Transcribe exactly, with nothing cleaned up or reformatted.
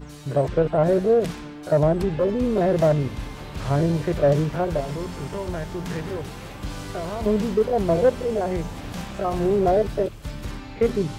Doctor Sahib तव्हांजी वॾी महिरबानी। हाणे मूंखे पहिरीं खां ॾाढो सुठो महसूस थिए पियो। तव्हां मुंहिंजी जेका मदद कई आहे तव्हां मूं लाइ